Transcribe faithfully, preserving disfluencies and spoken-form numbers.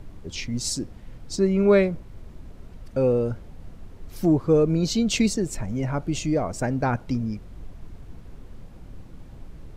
的趋势，是因为呃符合明星趋势产业，它必须要有三大定义。